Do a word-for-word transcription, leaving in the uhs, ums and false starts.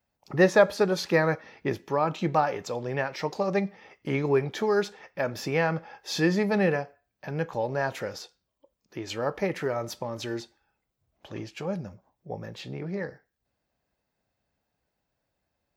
This episode of Scanna is brought to you by It's Only Natural Clothing, Eagle Wing Tours, M C M, Susie Venuta, and Nicole Natras. These are our Patreon sponsors. Please join them. We'll mention you here.